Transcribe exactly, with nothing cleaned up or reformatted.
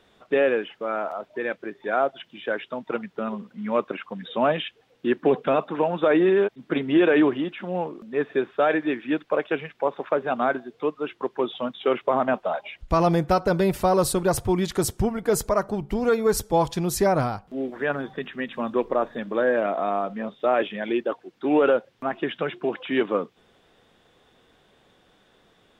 matérias a serem apreciadas, que já estão tramitando em outras comissões, e, portanto, vamos aí imprimir aí o ritmo necessário e devido para que a gente possa fazer análise de todas as proposições dos senhores parlamentares. O parlamentar também fala sobre as políticas públicas para a cultura e o esporte no Ceará. O governo recentemente mandou para a Assembleia a mensagem, a Lei da Cultura. Na questão esportiva,